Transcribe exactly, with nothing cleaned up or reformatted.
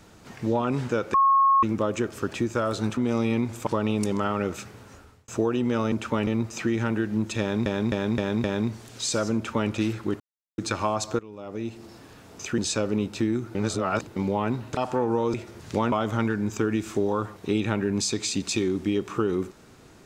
One, that the budget for two thousand million twenty in the amount of forty million twenty three hundred and ten and and and and seven twenty, which is a hospital levy three seventy-two, and this is one capital road one five hundred and thirty-four eight hundred and sixty-two be approved.